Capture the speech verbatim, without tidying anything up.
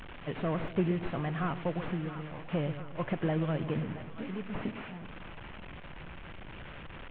Altså også spil, så man har forsider og kan, og kan bladre igennem. Det er lige præcis.